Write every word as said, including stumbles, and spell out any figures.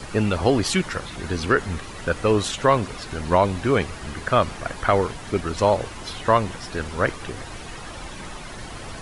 In the Holy Sutras, it is written that those strongest in wrongdoing can become, by power of good resolve, strongest in right doing.